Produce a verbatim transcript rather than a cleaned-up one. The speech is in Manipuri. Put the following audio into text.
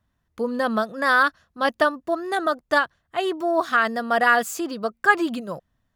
ꯄꯨꯝꯅꯃꯛꯅ ꯃꯇꯝ ꯄꯨꯝꯅꯃꯛꯇ ꯑꯩꯕꯨ ꯍꯥꯟꯅ ꯃꯔꯥꯜ ꯁꯤꯔꯤꯕ ꯀꯔꯤꯒꯤꯅꯣ?